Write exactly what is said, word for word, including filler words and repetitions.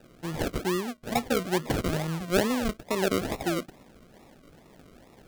and he, covered with sand, running up the little steep.